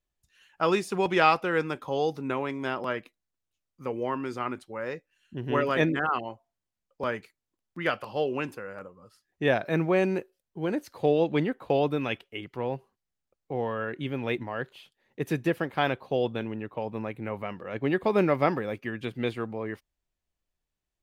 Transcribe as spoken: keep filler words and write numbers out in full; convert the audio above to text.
at least we'll be out there in the cold knowing that like the warm is on its way. Mm-hmm. Where like and, now, like we got the whole winter ahead of us. Yeah. And when, when it's cold, when you're cold in like April or even late March, it's a different kind of cold than when you're cold in like November. Like when you're cold in November, like you're just miserable. You're